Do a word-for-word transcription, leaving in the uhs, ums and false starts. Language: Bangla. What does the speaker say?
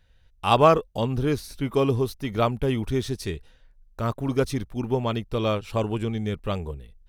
আবার অন্ধ্রের শ্রীকলহস্তি গ্রামটাই উঠে এসেছে কাঁকুড়গাছির পূর্ব মানিকতলা সর্বজনীনের প্রাঙ্গণে